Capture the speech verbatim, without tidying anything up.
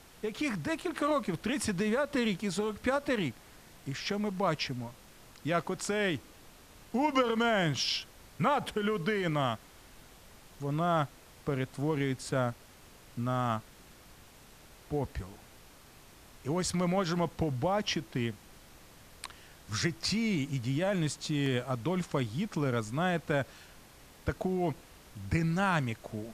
яких декілька років, тридцять дев'ятий рік і сорок п'ятий рік. І що ми бачимо? Як оцей уберменш, надлюдина, вона перетворюється на попіл. І ось ми можемо побачити в житті і діяльності Адольфа Гітлера, знаєте, таку динаміку,